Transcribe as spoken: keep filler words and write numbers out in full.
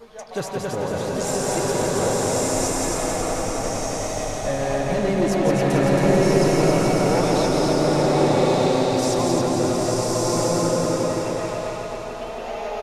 Just a story. Her name is